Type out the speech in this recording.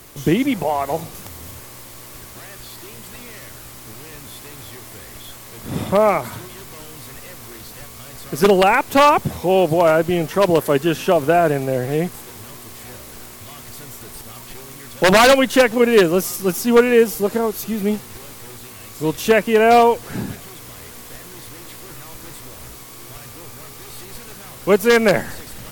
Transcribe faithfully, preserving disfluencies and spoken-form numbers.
Baby bottle. Huh. Is it a laptop? Oh boy, I'd be in trouble if I just shoved that in there, hey? Well, why don't we check what it is? Let's let's see what it is. Look out, excuse me. We'll check it out. What's in there?